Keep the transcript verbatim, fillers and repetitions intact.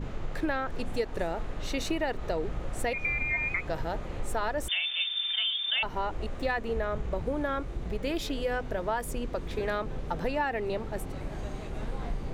खना इत्यत्र शिशिरर्तौ सैकः सारसः इत्यादीनां बहूनां विदेशीयप्रवासीपक्षिणाम् अभयारण्यम् अस्ति।